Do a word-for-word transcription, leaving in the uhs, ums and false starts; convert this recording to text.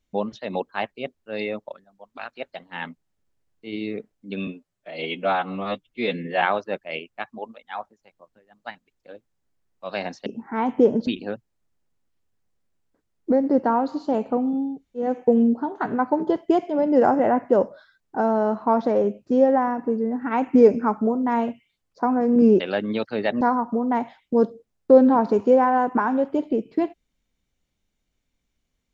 môn sẽ một hai tiết rồi có là môn ba tiết chẳng hạn, thì những cái đoàn mà chuyển giao giữa cái các môn với nhau thì sẽ có thời gian rảnh để chơi, có vẻ là sẽ hai tiếng bị hơn. Bên tụi tao sẽ không cùng không hẳn là không chết tiết, nhưng bên tụi tao sẽ là kiểu uh, họ sẽ chia là ví dụ như hai tiếng học môn này xong rồi nghỉ là nhiều thời gian sau học môn này, một tuần họ sẽ chia ra là bao nhiêu tiết lý thuyết